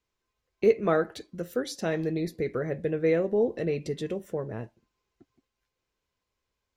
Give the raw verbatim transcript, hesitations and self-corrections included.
It marked the first time the newspaper had been available in a digital format.